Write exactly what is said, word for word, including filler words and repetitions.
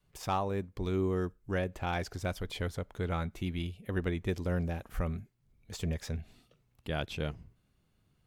solid blue or red ties because that's what shows up good on T V. Everybody did learn that from Mister Nixon. Gotcha.